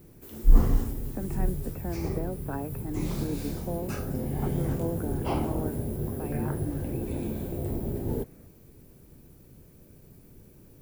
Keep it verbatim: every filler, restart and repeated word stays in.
Sometimes the term Belzai can include the whole Upper Volga and Lower Klyazma region.